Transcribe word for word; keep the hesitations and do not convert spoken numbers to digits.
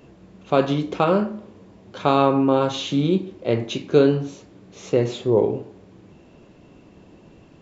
Fajitas Kamameshi and Chicken Casserole